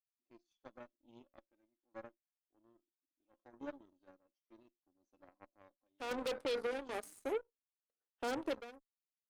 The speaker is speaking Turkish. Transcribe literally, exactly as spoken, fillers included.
teşhis kadar iyi akademik olarak onu raporlayamıyoruz yani açık ve net bu mesela hata payı. Hem rapor bulamazsın hem de ben